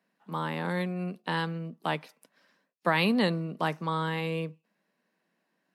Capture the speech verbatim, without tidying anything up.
my own um, like brain and like my